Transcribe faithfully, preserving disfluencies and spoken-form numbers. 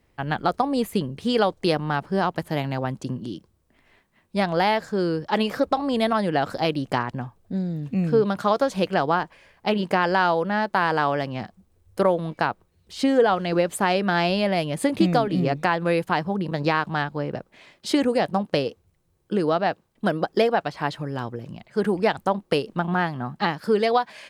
นั้นน่ะเราต้องมีสิ่งที่เราเตรียมมาเพื่อเอาไปแสดงในวันจริงอีกอย่างแรกคืออันนี้คือต้องมีแน่นอนอยู่แล้วคือ ไอ ดี card เนาะคือมันเขาจะเช็คแหละว่า ไอ ดี card เราหน้าตาเราอะไรเงี้ยตรงกับชื่อเราในเว็บไซต์ไหมอะไรเงี้ยซึ่งที่เกาหลีการ verify พวกนี้มันยากมากเว้ยแบบชื่อทุกอย่างต้องเป๊ะหรือว่าแบบเหมือนเลขบัตรประชาชนเราอะไรเงี้ยคือทุกอย่างต้องเป๊ะมากๆเนาะอ่ะคือเรียกว่า